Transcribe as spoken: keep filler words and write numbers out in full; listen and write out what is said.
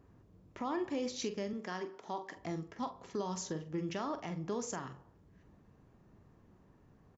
prawn paste chicken, garlic pork, and pork floss with brinjal and dosa.